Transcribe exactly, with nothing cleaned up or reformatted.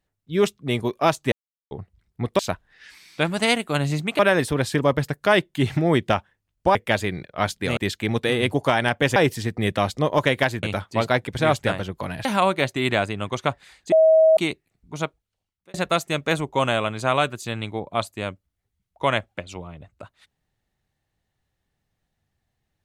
just niin kuin astia. Mutta tuossa. Toi on muuten erikoinen. Siis mikä... Todellisuudessa sillä voi pestä kaikki muita käsin astioon tiskiin, mutta ei, ei kukaan enää pese itse sit niitä astia. No okei, okay, käsitetä, niin, vaan siis kaikki pesee astianpesukoneessa. Sehän oikeasti idea siinä on, koska kun sä peset astian pesukoneella, niin sä laitat sinne niin kuin astian konepesuainetta.